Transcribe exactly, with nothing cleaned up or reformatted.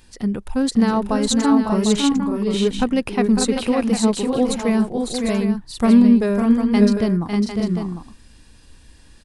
and opposed now by a strong coalition, the Republic having secured the help of Austria, Spain, Brandenburg, and Denmark.